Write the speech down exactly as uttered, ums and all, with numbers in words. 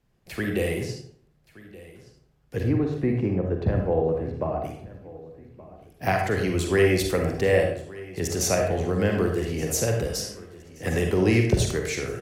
Three days. Three days. But he was speaking of the temple of his body. After he was raised from the dead, his disciples remembered that he had said this, and they believed the scripture